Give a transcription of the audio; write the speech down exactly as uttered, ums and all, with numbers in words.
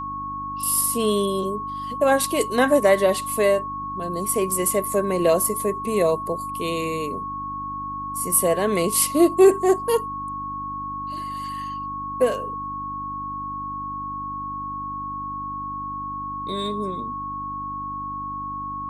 Sim, eu acho que, na verdade, eu acho que foi, eu nem sei dizer se foi melhor ou se foi pior, porque, sinceramente, uhum.